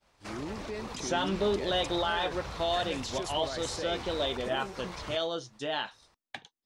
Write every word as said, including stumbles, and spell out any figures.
Some bootleg live recordings were also circulated after Taylor's death.